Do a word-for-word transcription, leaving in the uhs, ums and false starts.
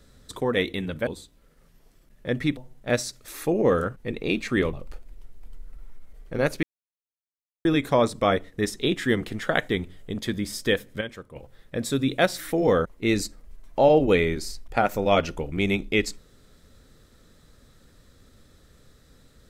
chordate in the vessels. And people S four an atrial lobe. And that's really caused by this atrium contracting into the stiff ventricle. And so the S four is always pathological, meaning it's